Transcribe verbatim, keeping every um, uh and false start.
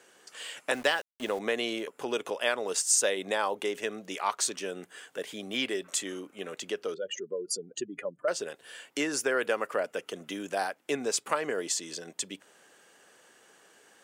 And that, you know, many political analysts say now gave him the oxygen that he needed to, you know, to get those extra votes and to become president. Is there a Democrat that can do that in this primary season to be